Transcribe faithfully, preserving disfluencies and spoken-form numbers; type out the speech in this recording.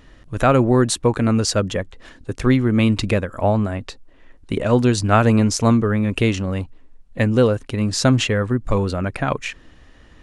Without a word spoken on the subject, the three remained together all night, the elders nodding and slumbering occasionally, and Lilith getting some share of repose on a couch.